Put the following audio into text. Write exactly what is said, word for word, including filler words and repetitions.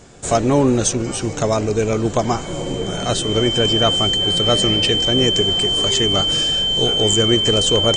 Fa non sul, sul cavallo della lupa, ma assolutamente la giraffa anche in questo caso non c'entra niente perché faceva ovviamente la sua parte.